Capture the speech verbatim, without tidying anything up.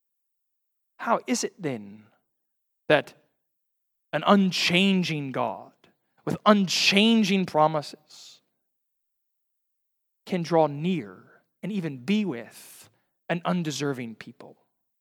How is it then that an unchanging God with unchanging promises can draw near and even be with an undeserving people?